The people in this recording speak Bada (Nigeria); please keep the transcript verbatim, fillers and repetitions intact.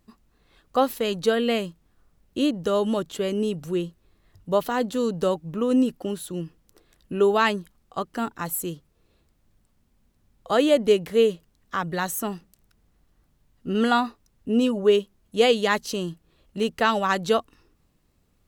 kɔ́fɛɛjɔ́ lɛ́ɛ ídɔ́ɔ́ mɔ́ɔ́tchuɛ́ níbue, bɔ́fájúu dɔ́ɔ́ blú níkúsú, lowány ɔ́kán ase, ɔ́yédegré ablasɔ́n, mlɔ́ níwe yɛ́ɛ̀yáchen líkáwájɔ́.